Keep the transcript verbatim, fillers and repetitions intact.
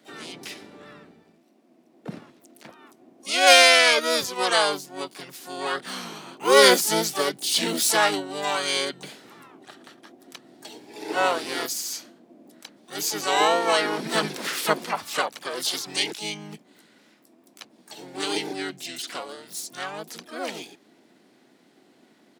Yeah, this is what I was looking for. This is the juice I wanted. Oh, yes. This is all I remember from Poptropica. It's just making really weird juice colors. Now it's great.